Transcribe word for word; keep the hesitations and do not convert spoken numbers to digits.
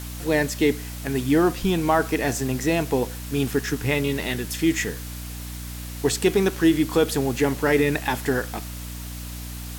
landscape and the European market as an example mean for Trupanion and its future. We're skipping the preview clips and we'll jump right in after a